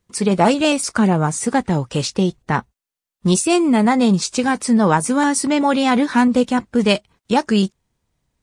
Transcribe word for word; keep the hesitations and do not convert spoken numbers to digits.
つれ大レースからは姿を消していった。にせんななねんしちがつのワズワースメモリアルハンデキャップで約いち